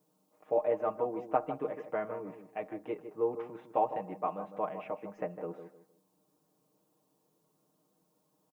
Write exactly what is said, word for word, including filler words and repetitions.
For example, we're starting to experiment with aggregate flow through stores and department store and shopping centers.